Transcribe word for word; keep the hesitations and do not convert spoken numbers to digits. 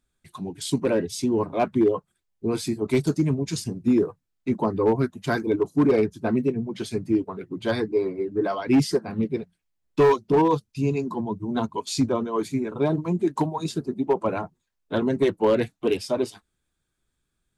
es como que súper agresivo, rápido. Y vos decís, ok, esto tiene mucho sentido. Y cuando vos escuchás el de la lujuria, esto también tiene mucho sentido. Y cuando escuchás el de, de la avaricia, también tiene... Todo, todos tienen como que una cosita donde vos decís, realmente, ¿cómo hizo este tipo para realmente poder expresar esas